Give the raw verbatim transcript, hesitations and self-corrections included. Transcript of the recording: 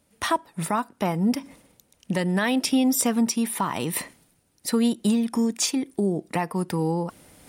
pop rock band The nineteen seventy-five, 소위 천구백칠십오라고도